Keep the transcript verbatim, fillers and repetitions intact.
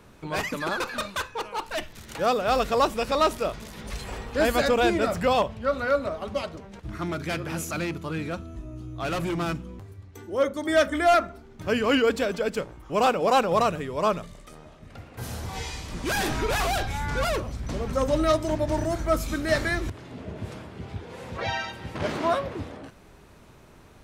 تمام يلا يلا خلصنا خلصنا. ايوه تورين ليتس جو. يلا يلا على بعده. محمد قاعد بحس علي بطريقه. اي لاف يو مان. وينكم يا كلاب؟ هيو هيو اجا اجا اجا ورانا ورانا ورانا هيو ورانا. انا بدي اضل اضربه بالرب بس في اللعبه.